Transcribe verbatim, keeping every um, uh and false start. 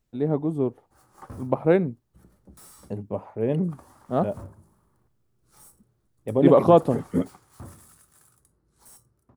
ليها جزر. البحرين. البحرين. ها. لا. يا بقول لك يبقى ال- قطر.